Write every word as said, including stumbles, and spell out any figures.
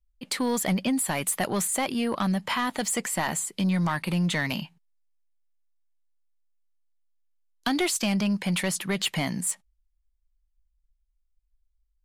tools and insights that will set you on the path of success in your marketing journey. Understanding Pinterest Rich Pins.